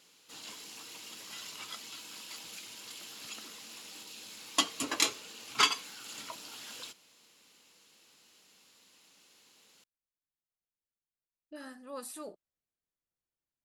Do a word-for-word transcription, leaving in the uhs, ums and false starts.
对啊，如果是我